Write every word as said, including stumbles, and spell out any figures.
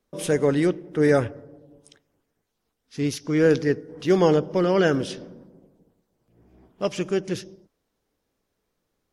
lapsega oli juttu ja siis, kui öeldi, et Jumalat pole olemas, lapsega ütles,